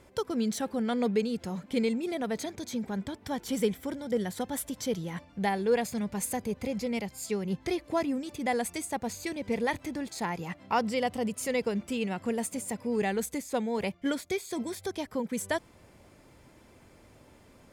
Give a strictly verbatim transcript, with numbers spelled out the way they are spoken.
Tutto cominciò con nonno Benito, che nel millenovecentocinquantotto accese il forno della sua pasticceria. Da allora sono passate tre generazioni, tre cuori uniti dalla stessa passione per l'arte dolciaria. Oggi la tradizione continua, con la stessa cura, lo stesso amore, lo stesso gusto che ha conquistato